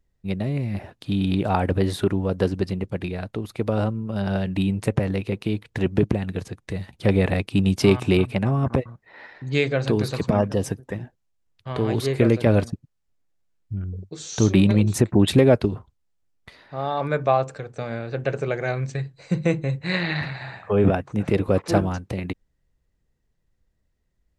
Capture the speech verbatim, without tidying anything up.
ये ना ये कि आठ बजे शुरू हुआ, दस बजे निपट गया, तो उसके बाद हम अ, डीन से पहले क्या कि एक ट्रिप भी प्लान कर सकते हैं। क्या कह रहा है कि नीचे हाँ एक हाँ लेक है ना वहाँ पे, हाँ, ये कर तो सकते उसके सच में। पास जा सकते हैं। तो हाँ ये उसके कर लिए क्या सकते कर हैं। सकते हैं? हम्म, तो डीन उसमें वीन उस, से पूछ लेगा तू? हाँ मैं बात करता हूँ यार, ऐसा डर तो लग रहा है उनसे। कोई बात नहीं, तेरे को अच्छा खुद, मानते हैं।